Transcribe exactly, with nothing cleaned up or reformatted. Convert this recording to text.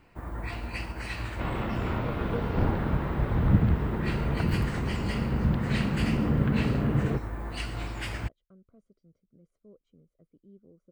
Unprecedented misfortunes as the evils of